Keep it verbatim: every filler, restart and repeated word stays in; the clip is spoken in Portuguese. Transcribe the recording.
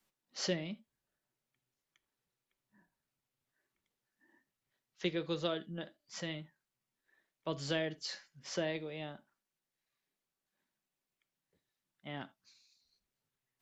Sim. Fica com os olhos. na- Sim. Para o deserto. Cego, yeah. Yeah.